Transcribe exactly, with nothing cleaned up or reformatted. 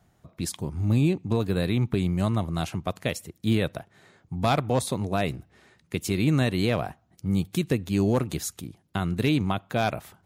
подписку, мы благодарим поименно в нашем подкасте. И это Барбос Онлайн, Катерина Рева, Никита Георгиевский, Андрей Макаров,